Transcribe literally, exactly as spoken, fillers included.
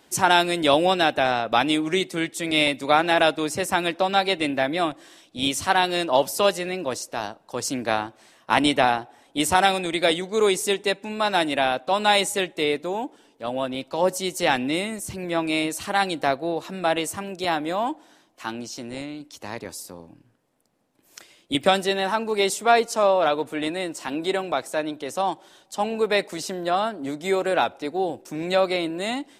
사랑은 영원하다. 만일 우리 둘 중에 누가 하나라도 세상을 떠나게 된다면 이 사랑은 없어지는 것이다. 것인가? 아니다. 이 사랑은 우리가 육으로 있을 때뿐만 아니라 떠나 있을 때에도 영원히 꺼지지 않는 생명의 사랑이다고 한 말을 상기하며 당신을 기다렸소. 이 편지는 한국의 슈바이처라고 불리는 장기령 박사님께서 천구백구십 년 육이오를 앞두고 북녘에 있는